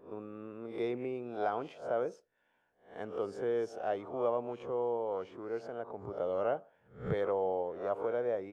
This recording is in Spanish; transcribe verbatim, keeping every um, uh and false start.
un gaming lounge, ¿sabes? Entonces ahí jugaba mucho shooters en la computadora, pero ya fuera de ahí